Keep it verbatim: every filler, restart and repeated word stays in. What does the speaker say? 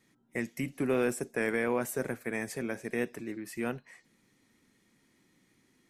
El título de este tebeo hace referencia a la serie de televisión